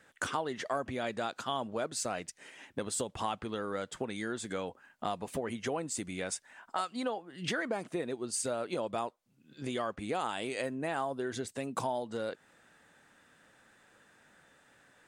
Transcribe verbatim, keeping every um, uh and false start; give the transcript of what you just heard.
college R P I dot com website that was so popular uh, twenty years ago uh, before he joined C B S. Uh, you know, Jerry, back then it was, uh, you know, about the R P I, and now there's this thing called uh,